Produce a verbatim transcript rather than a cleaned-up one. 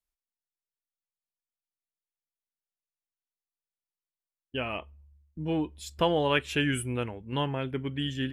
Ya bu tam olarak şey yüzünden oldu. Normalde bu D J'lik